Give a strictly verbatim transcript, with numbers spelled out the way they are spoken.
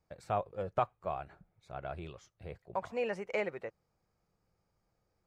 sa- takkaan saadaan hiillos hehkumaan. Onko niillä sitten elvytetty?